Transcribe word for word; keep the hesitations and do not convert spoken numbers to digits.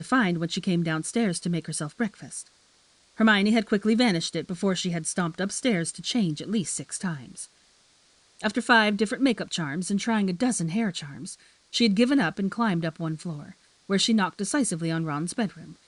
to find when she came downstairs to make herself breakfast. Hermione had quickly vanished it before she had stomped upstairs to change at least six times. After five different makeup charms and trying a dozen hair charms, she had given up and climbed up one floor, where she knocked decisively on Ron's bedroom,